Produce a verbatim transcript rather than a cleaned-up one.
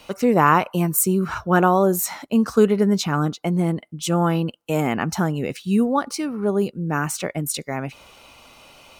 look through that and see what all is included in the challenge and then join in. I'm telling you, if you want to really master Instagram, if